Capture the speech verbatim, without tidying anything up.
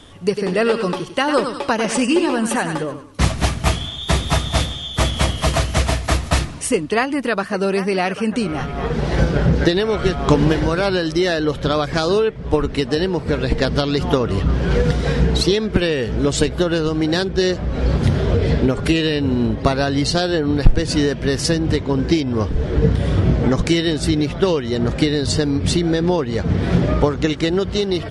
Defender lo conquistado para seguir avanzando. Central de Trabajadores de la Argentina. Tenemos que conmemorar el Día de los Trabajadores porque tenemos que rescatar la historia. Siempre los sectores dominantes nos quieren paralizar en una especie de presente continuo. Nos quieren sin historia, nos quieren sin, sin memoria, porque el que no tiene